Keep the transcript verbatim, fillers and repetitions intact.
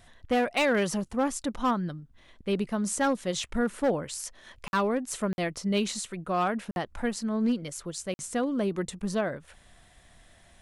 Their errors are thrust upon them. They become selfish perforce, cowards from their tenacious regard for that personal neatness which they so labor to preserve.